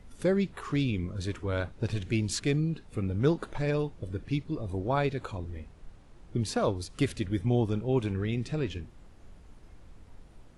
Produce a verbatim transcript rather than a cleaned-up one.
very cream, as it were, that had been skimmed from the milk pail of the people of a wider colony, themselves gifted with more than ordinary intelligence.